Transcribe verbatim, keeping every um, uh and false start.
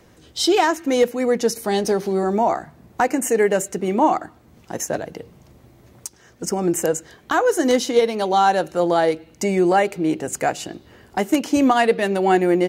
She asked me if we were just friends or if we were more. I considered us to be more. I said I did. This woman says, I was initiating a lot of the, like, do you like me discussion. I think he might have been the one who initiated